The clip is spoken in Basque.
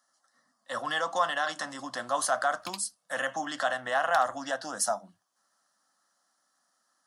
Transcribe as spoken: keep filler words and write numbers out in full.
Egunerokoan eragiten diguten gauzak hartuz, errepublikaren beharra argudiatu dezagun.